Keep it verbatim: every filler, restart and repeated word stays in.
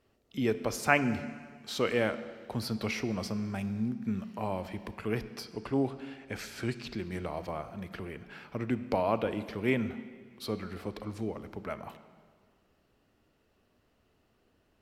I et basseng så er konsentrasjonen, altså mengden av hypokloritt og klor, er fryktelig mye lavere enn i klorin. Hadde du badet i klorin, så hadde du fått alvorlige problemer.